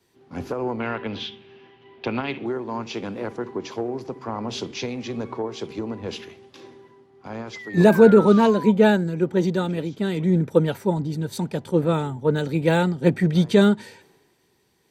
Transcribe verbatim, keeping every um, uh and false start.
My fellow Americans, tonight we're launching an effort which holds the promise of changing the course of human history. La voix de Ronald Reagan, le président américain élu une première fois en dix-neuf cent quatre-vingts. Ronald Reagan, républicain,